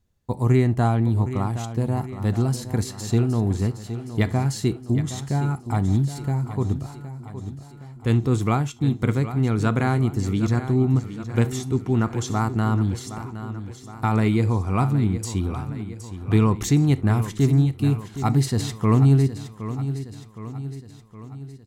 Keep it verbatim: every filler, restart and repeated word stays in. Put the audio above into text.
orientálního kláštera vedla skrz silnou zeď jakási úzká a nízká chodba. Tento zvláštní prvek měl zabránit zvířatům ve vstupu na posvátná místa. Ale jeho hlavním cílem bylo přimět návštěvníky, aby se sklonili